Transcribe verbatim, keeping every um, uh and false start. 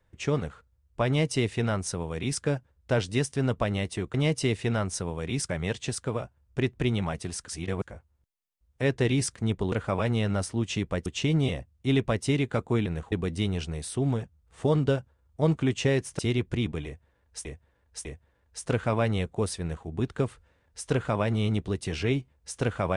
ученых, понятие финансового риска тождественно понятию понятия финансового риска коммерческого, предпринимательского. Это риск неполурахования на случай получения или потери какой-либо денежной суммы, фонда, он включает потери прибыли, страхование косвенных убытков, страхование неплатежей, страхование